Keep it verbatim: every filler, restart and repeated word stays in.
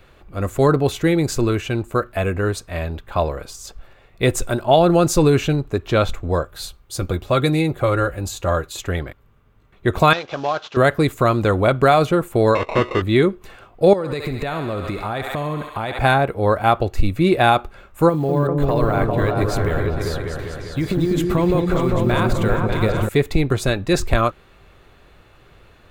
an affordable streaming solution for editors and colorists. It's an all-in-one solution that just works. Simply plug in the encoder and start streaming. Your client can watch directly from their web browser for a quick review, or they can download the iPhone, iPad, or Apple T V app for a more color-accurate experience. You can use promo code MASTER to get a fifteen percent discount